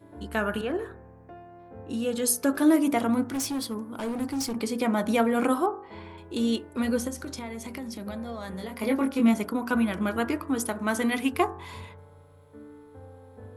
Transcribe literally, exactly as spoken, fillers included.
y Gabriela. Y ellos tocan la guitarra muy precioso. Hay una canción que se llama Diablo Rojo y me gusta escuchar esa canción cuando ando en la calle porque me hace como caminar más rápido, como estar más enérgica.